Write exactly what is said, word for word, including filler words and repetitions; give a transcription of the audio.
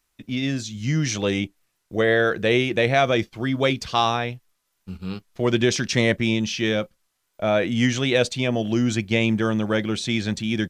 is usually where they they have a three-way tie mm-hmm. for the district championship. Uh, usually S T M will lose a game during the regular season to either